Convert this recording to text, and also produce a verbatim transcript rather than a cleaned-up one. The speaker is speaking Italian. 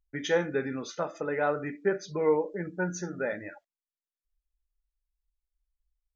Vicende di uno staff legale di Pittsburgh in Pennsylvania.